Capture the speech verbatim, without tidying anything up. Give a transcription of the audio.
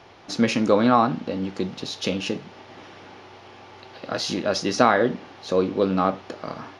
transmission going on, then you could just change it as you as desired, so it will not uh,